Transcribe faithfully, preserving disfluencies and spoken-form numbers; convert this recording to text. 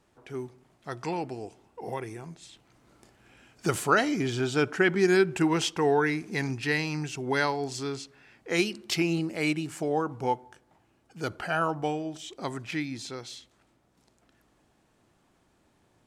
to a global audience. The phrase is attributed to a story in James Wells's eighteen eighty-four book, The Parables of Jesus.